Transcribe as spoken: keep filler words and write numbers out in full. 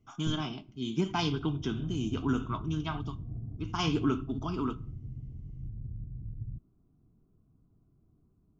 như thế này ấy, thì viết tay với công chứng thì hiệu lực nó cũng như nhau thôi. Viết tay hiệu lực cũng có hiệu lực.